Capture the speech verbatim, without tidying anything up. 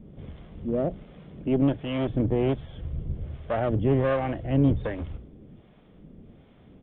Yeah. Even if you use some base, if I have a jig head on anything,